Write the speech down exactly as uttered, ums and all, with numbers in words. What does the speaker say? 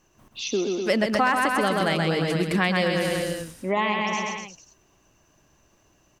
Shoot. In the classic love language, we kind of... Right.